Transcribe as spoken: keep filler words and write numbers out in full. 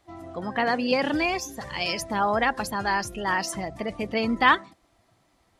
Como cada viernes, a esta hora, pasadas las trece treinta,